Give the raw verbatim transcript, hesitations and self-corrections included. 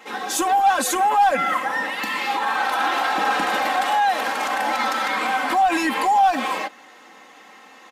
Semua, semua.